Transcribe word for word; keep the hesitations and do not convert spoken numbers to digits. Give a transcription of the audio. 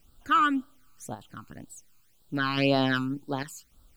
calm slash confidence. My um, last